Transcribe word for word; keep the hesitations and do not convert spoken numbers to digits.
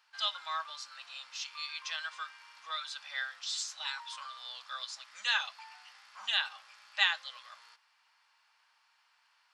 It's all the marbles in the game. She, Jennifer grows up hair and she slaps one of the little girls like, no, no, bad little girl.